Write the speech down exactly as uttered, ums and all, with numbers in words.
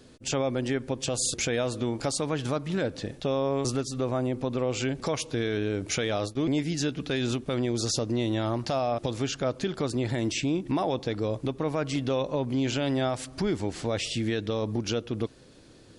Trzeba będzie podczas przejazdu kasować dwa bilety. To zdecydowanie podroży koszty przejazdu. Nie widzę tutaj zupełnie uzasadnienia. Ta podwyżka tylko zniechęci. Mało tego, doprowadzi do obniżenia wpływów właściwie do budżetu. Do